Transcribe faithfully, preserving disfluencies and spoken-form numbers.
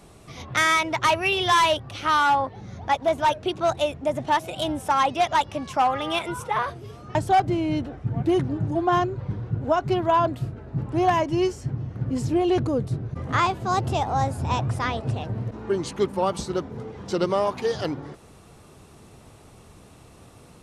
And I really like how, like, there's like people, there's a person inside it, like controlling it and stuff. I saw the big woman walking around like this. It's really good. I thought it was exciting. Brings good vibes to the to the market and